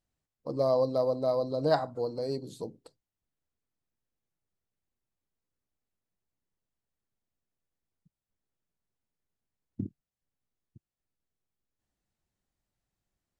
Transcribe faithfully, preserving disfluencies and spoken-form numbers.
ولا ولا ولا ولا لعب ولا ايه بالظبط؟